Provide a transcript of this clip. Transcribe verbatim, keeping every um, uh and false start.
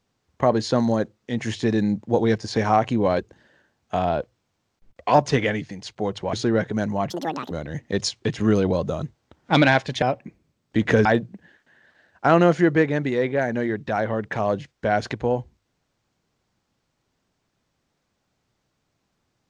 probably somewhat interested in what we have to say hockey-wise. Uh, I'll take anything sports-wise. I recommend watching the documentary. It's it's really well done. I'm gonna have to chat because I I don't know if you're a big N B A guy. I know you're a diehard college basketball.